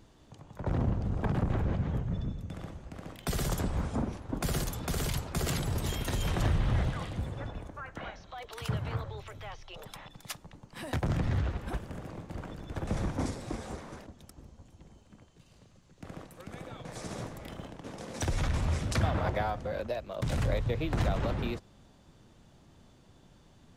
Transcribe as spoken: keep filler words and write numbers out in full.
Oh my god, bro, that motherfucker right there, he just got lucky.